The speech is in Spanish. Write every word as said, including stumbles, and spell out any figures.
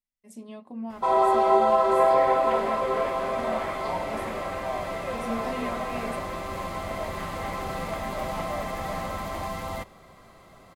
enseñó como a apreciar más. Siento yo que